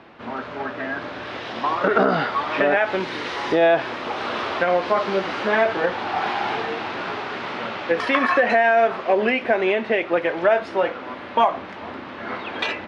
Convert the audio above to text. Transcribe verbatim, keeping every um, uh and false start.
Mars forecast. Shit happens. Yeah. Now we're fucking with the snapper. It seems to have a leak on the intake, like it revs like fuck.